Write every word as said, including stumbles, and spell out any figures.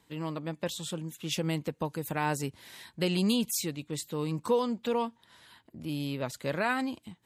Abbiamo perso semplicemente poche frasi dell'inizio di questo incontro di Vasco Errani.